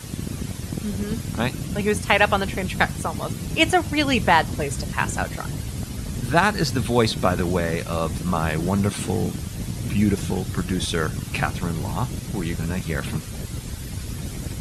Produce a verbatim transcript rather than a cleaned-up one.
Mm-hmm. Right? Like he was tied up on the train tracks almost. It's a really bad place to pass out drunk. That is the voice, by the way, of my wonderful, beautiful producer, Catherine Law, who you're going to hear from